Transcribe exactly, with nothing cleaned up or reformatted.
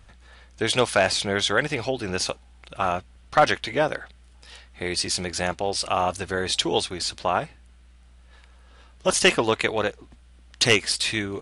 There's no fasteners or anything holding this uh, project together. Here you see some examples of the various tools we supply. Let's take a look at what it takes to